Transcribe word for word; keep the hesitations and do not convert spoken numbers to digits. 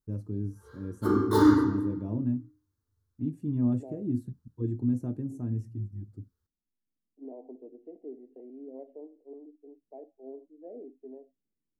e as coisas é, saírem para um curso mais legal, né? Enfim, eu acho que é Não, isso. Pode começar a pensar nesse quesito. não, com toda certeza. Isso aí eu acho que é um, um dos principais pontos é esse, né?